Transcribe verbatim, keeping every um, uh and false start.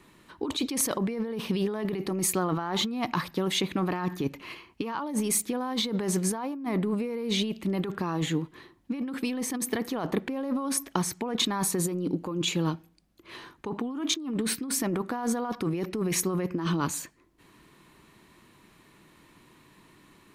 Určitě se objevily chvíle, kdy to myslel vážně a chtěl všechno vrátit. Já ale zjistila, že bez vzájemné důvěry žít nedokážu. V jednu chvíli jsem ztratila trpělivost a společná sezení ukončila. Po půlročním dusnu jsem dokázala tu větu vyslovit nahlas.